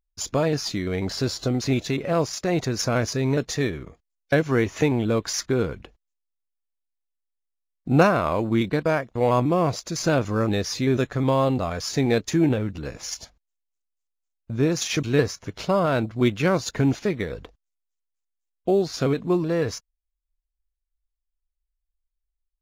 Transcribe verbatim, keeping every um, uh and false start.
Spy-issuing systems E T L status icing a two. Everything looks good. Now we get back to our master server and issue the command icing a two node list. This should list the client we just configured. Also it will list